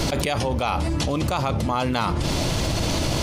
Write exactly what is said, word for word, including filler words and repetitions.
क्या होगा उनका हक मारना।